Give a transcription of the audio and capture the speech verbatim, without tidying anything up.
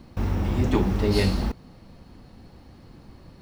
จุ่มใจเย็น